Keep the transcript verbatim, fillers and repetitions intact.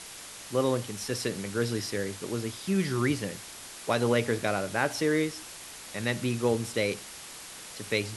a little inconsistent in the Grizzlies series, but was a huge reason why the Lakers got out of that series and then beat Golden State to face